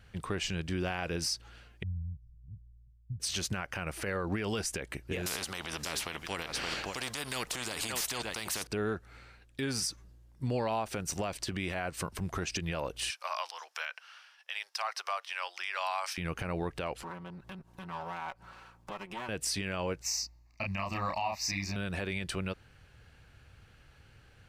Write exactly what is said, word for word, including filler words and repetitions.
and Christian to do that is, it's just not kind of fair or realistic. Yeah, is, is maybe the best way to put it. But he did note too that he still thinks that there is more offense left to be had from, from Christian Yelich uh, a little bit. And he talked about, you know, lead off, you know, kind of worked out for him and, and, and all that. But again, it's, you know, it's another off season and heading into another